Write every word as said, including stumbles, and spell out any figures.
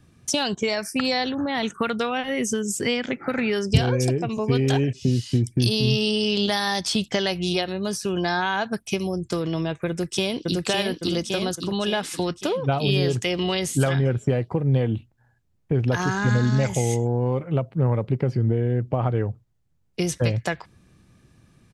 Queda fui al Humedal Córdoba de esos eh, recorridos guiados acá Eh, en Bogotá sí, sí, sí, sí, sí. y la chica, la guía me mostró una app que montó, no me acuerdo quién, y claro, tú le tomas como la foto La, y él univers- te la muestra. Universidad de Cornell es la que tiene el Ah, es mejor, la mejor aplicación de pajareo. Sí. espectacular.